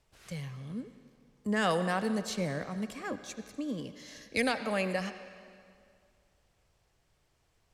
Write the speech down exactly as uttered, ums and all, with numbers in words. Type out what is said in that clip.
Down? No, not in the chair, on the couch with me. You're not going to...